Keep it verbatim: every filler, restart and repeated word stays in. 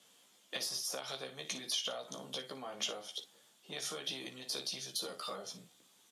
Es ist Sache der Mitgliedstaaten und der Gemeinschaft, hierfür die Initiative zu ergreifen.